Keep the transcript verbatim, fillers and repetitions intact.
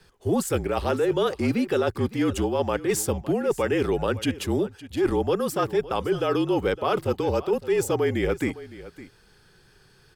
હું સંગ્રહાલયમાં એવી કલાકૃતિઓ જોવા માટે સંપૂર્ણપણે રોમાંચિત છું, જે રોમનો સાથે તામિલનાડુનો વેપાર થતો હતો તે સમયની હતી.